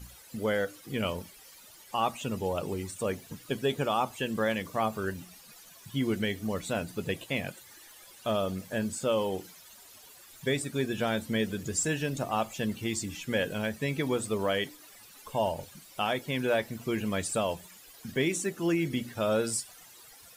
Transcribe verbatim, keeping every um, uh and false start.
where, you know, optionable at least. Like, if they could option Brandon Crawford, he would make more sense, but they can't. Um, and so basically the Giants made the decision to option Casey Schmidt, and I think it was the right call. I came to that conclusion myself, basically because